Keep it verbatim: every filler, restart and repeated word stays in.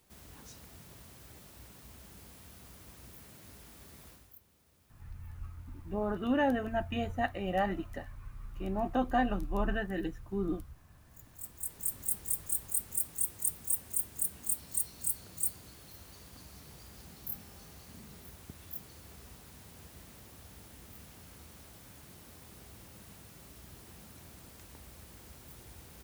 Bordura de una pieza heráldica que no toca los bordes del escudo.